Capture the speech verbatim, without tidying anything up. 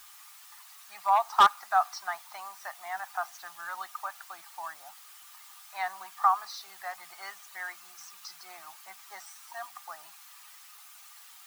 You've all talked about tonight things that manifested really quickly for you. And we promise you that it is very easy to do. It is simply